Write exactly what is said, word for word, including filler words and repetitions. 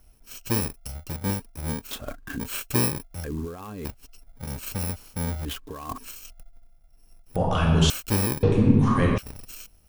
Still, and still I write this graph. But I was still incredible.